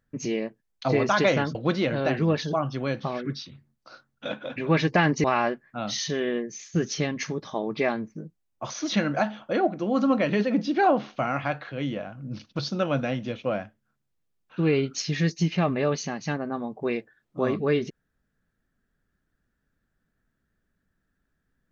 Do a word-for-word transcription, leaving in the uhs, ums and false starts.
节，啊，我大概也我估计也是淡季，如果是旺季我也只初期。如果是淡季的话，嗯、是四千出头这样子。哦，四千人民币，哎哎，我我怎么感觉这个机票反而还可以，不是那么难以接受哎。对，其实机票没有想象的那么贵，我、嗯、我已经。